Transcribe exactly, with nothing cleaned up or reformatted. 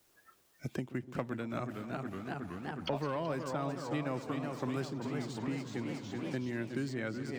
I think we've covered enough. Overall, it sounds, you know, from, from listening to you speak and, and your enthusiasm,